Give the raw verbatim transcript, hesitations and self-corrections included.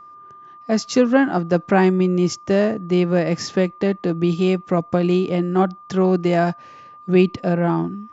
As children of the Prime Minister they were expected to behave properly and not throw their weight around